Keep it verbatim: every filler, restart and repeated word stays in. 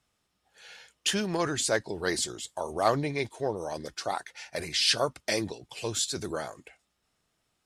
Two motorcycle racers are rounding a corner on the track at a sharp angle close to the ground.